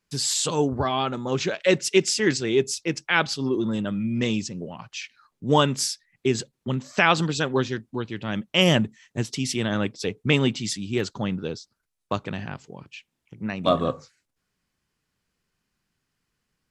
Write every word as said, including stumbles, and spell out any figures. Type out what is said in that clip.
just so raw and emotional. It's it's seriously, it's it's absolutely an amazing watch. Once is one thousand percent worth your worth your time. And as T C and I like to say, mainly T C, he has coined this buck and a half watch, like ninety Love minutes. It.